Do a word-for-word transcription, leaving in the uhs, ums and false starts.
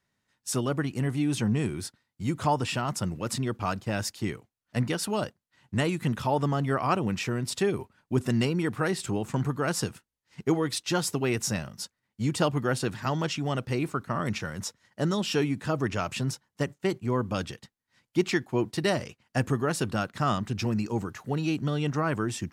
Celebrity interviews or news, you call the shots on what's in your podcast queue. And guess what? Now you can call them on your auto insurance too, with the Name Your Price tool from Progressive. It works just the way it sounds. You tell Progressive how much you want to pay for car insurance, and they'll show you coverage options that fit your budget. Get your quote today at Progressive dot com to join the over twenty-eight million drivers who